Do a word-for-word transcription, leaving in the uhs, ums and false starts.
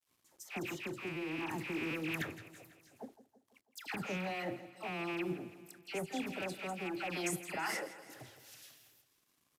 skutečnosti na akej úrovni. Akože um, ja som si teraz povedala, že je strach.